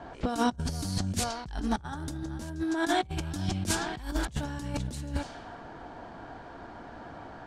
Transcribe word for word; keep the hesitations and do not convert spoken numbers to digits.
Boss, I'm on my